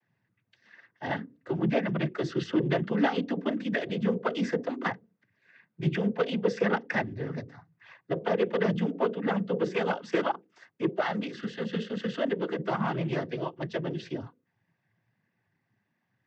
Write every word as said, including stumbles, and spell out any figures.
Kemudian mereka susun dan tulang itu pun tidak dijumpai setempat. Dijumpai berserakan, dia kata. Lepas daripada jumpa tulang tu berserak-serak, dia ambil susun-susun-susun, dia berkata, ha ni dia tengok macam manusia.